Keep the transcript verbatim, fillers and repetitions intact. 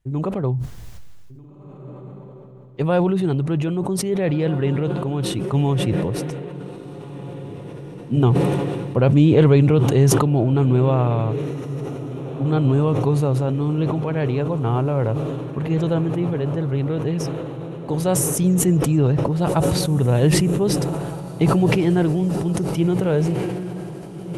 Nunca paró. Eh, Va evolucionando, pero yo no consideraría el brain rot como, shi- como shitpost. No. Para mí el brain rot es como una nueva, una nueva cosa, o sea, no le compararía con nada, la verdad, porque es totalmente diferente. El brain rot es cosas sin sentido, es cosa absurda. El shitpost es como que en algún punto tiene otra vez